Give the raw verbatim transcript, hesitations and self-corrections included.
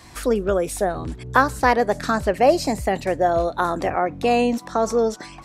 hopefully really soon. Outside of the Conservation Center though, um, there are games, puzzles,